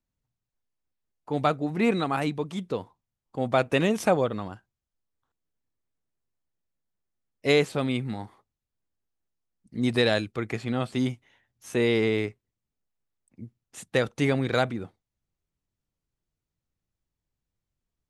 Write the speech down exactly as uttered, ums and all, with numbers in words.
Como para cubrir nomás, ahí poquito. Como para tener el sabor nomás. Eso mismo, literal, porque si no, sí, se, se te hostiga muy rápido.